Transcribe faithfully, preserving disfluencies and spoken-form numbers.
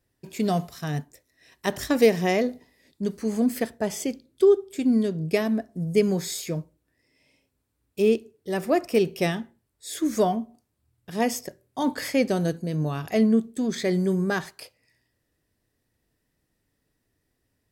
est une empreinte. À travers elle, nous pouvons faire passer toute une gamme d'émotions. Et la voix de quelqu'un, souvent, reste ancrée dans notre mémoire. Elle nous touche, elle nous marque.